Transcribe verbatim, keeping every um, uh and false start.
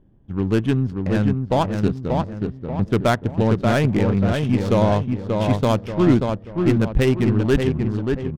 religions, religions and thought systems. Thought systems. And so back to Florence Nightingale, she saw she saw truth in the pagan religion.